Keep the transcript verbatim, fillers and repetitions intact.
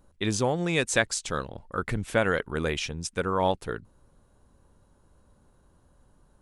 It is only its external or confederate relations that are altered.